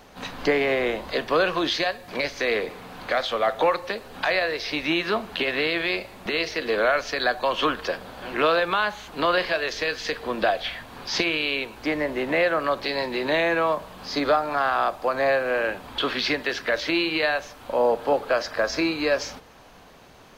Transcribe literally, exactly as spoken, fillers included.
que el Poder Judicial, en este caso la Corte, haya decidido que debe de celebrarse la consulta. Lo demás no deja de ser secundario. Si tienen dinero, no tienen dinero, si van a poner suficientes casillas o pocas casillas.